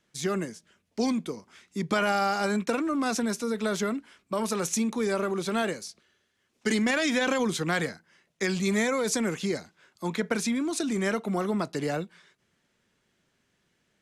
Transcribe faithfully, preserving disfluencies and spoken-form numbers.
Punto. Y para adentrarnos más en esta declaración, vamos a las cinco ideas revolucionarias. Primera idea revolucionaria. El dinero es energía. Aunque percibimos el dinero como algo material,